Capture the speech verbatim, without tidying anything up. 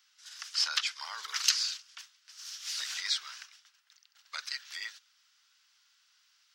such marvels like this one, but it did.